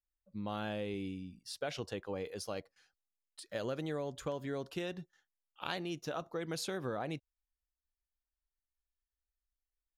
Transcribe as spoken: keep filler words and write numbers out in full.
my special takeaway is like eleven year old, twelve year old kid, I need to upgrade my server. I need